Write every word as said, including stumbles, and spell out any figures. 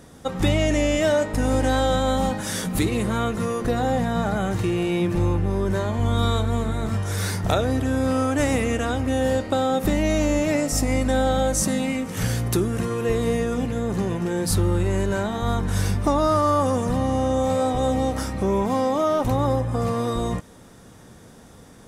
अरुणे रंग पावे सिना से तुरुले उनुम सोयला हो हो हो